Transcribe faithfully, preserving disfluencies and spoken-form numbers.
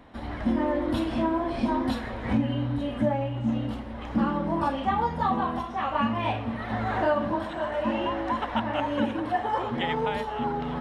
好不好？你这样会照放放下吧？嘿，可不可以？可以。给拍。